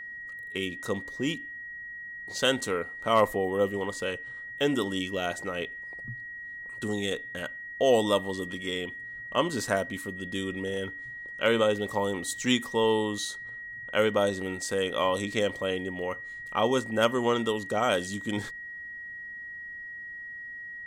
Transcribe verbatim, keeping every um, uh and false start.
a complete center, power forward, whatever you want to say, in the league last night, doing it at all levels of the game. I'm just happy for the dude, man. Everybody's been calling him street clothes. Everybody's been saying, oh, he can't play anymore. I was never one of those guys. You can